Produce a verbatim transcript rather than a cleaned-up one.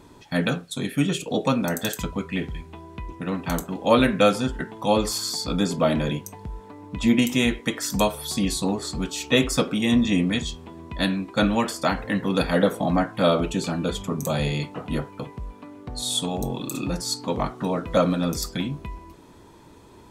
header. So if you just open that, just a quickly, you don't have to. All it does is it calls this binary G D K pixbuff C source, which takes a P N G image and converts that into the header format, uh, which is understood by Yocto. So let's go back to our terminal screen.